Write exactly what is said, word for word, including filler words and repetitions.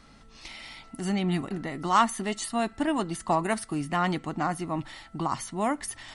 Zanimljivo je da je Glas već svoje prvo diskografsko izdanje pod nazivom Glassworks